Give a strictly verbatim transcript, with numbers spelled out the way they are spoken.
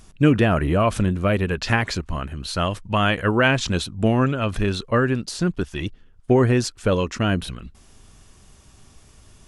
No doubt he often invited attacks upon himself by a rashness born of his ardent sympathy for his fellow tribesmen.